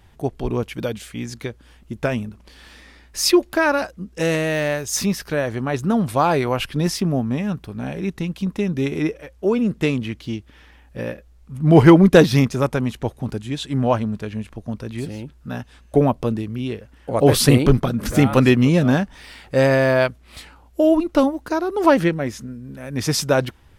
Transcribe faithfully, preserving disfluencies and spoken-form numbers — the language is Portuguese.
incorporou a atividade física e está indo. Se o cara é, se inscreve, mas não vai, eu acho que nesse momento, né, ele tem que entender, ele, ou ele entende que é, morreu muita gente exatamente por conta disso, e morre muita gente por conta disso, né, com a pandemia, ou, ou sem, sem, sem pandemia, né, é, ou então o cara não vai ver mais necessidade de